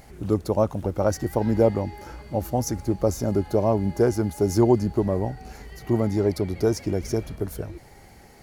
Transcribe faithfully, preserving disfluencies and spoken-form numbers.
Le doctorat qu'on préparait, ce qui est formidable en, en France, c'est que tu peux passer un doctorat ou une thèse, même si tu as zéro diplôme avant, tu trouves un directeur de thèse qui l'accepte, tu peux le faire.